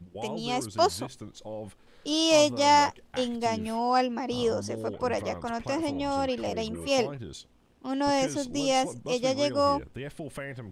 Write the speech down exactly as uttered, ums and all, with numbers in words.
tenía esposo y ella engañó al marido, se fue por allá con otro señor y le era infiel. Uno de esos días ella llegó